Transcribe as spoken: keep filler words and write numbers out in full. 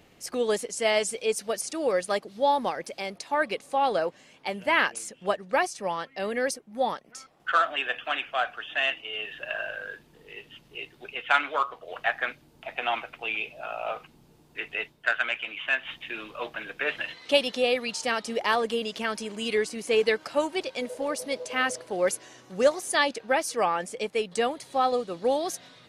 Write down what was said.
Schoolis says it's what stores like Walmart and Target follow, and that's what restaurant owners want. Currently, the twenty-five percent is uh, it's, it, it's unworkable econ economically. Uh, It, it doesn't make any sense to open the business. K D K A reached out to Allegheny County leaders who say their COVID enforcement task force will cite restaurants if they don't follow the rules